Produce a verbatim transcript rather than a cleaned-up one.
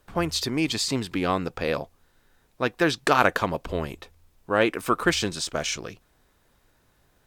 points to me just seems beyond the pale. Like, there's got to come a point, right? For Christians especially.